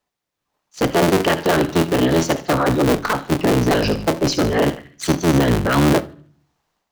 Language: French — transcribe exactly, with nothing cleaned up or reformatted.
Cet indicateur équipe les récepteurs radiométriques à usage professionnel Citizen Band.